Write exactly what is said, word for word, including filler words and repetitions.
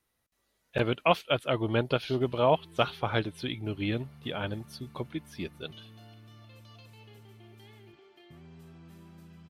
Er wird oft als Argument dafür gebraucht, Sachverhalte zu ignorieren, die einem zu kompliziert sind.